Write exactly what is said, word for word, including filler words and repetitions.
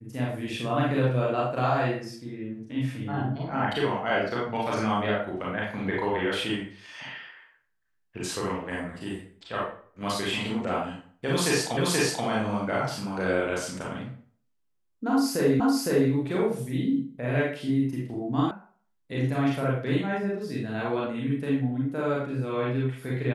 Eu tinha visto lá naquele episódio lá atrás, que, enfim, né? Uhum. Ah, que bom. É, então vão fazendo uma meia-culpa, né? Com o decorrer, eu acho que eles foram vendo que, que algumas coisas tinham que mudar, né? Eu não sei se, eu não sei se como é no mangá, se no mangá era assim também. Não sei, não sei. O que eu vi era que, tipo, o mangá, ele tem uma história bem mais reduzida, né? O anime tem muito episódio que foi